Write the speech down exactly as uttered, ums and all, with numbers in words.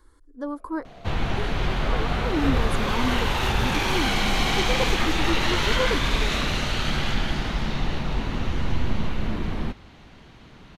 Though, of course...